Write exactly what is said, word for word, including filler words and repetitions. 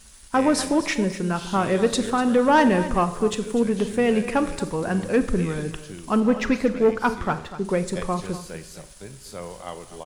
I was fortunate enough, however, to find a rhino path which afforded a fairly comfortable and open road on which we could walk upright the greater part of the day.